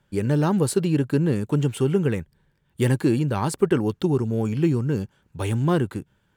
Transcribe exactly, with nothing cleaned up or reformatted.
என்னலாம் வசதி இருக்குன்னு கொஞ்சம் சொல்லுங்களேன். எனக்கு இந்த ஹாஸ்பிட்டல் ஒத்து வருமோ இல்லையோன்னு பயமா இருக்கு.